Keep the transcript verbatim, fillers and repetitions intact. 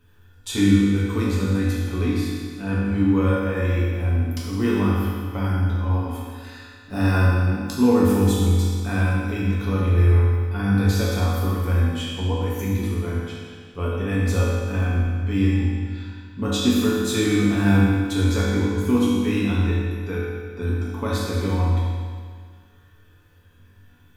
to the Queensland Native Police, um, who were a, um, a real-life band of um, law enforcement um, in the colonial era, and they set out for revenge, or what they think is revenge, but it ends up um, being much different to um, to exactly what they thought it would be, and it, the, the, the quest they go on